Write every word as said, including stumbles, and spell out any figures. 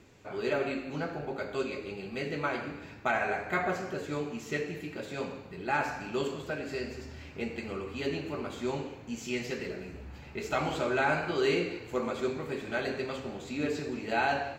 poder abrir una convocatoria en el mes de mayo para la capacitación y certificación de las y los costarricenses en tecnologías de información y ciencias de la vida. Estamos hablando de formación profesional en temas como ciberseguridad,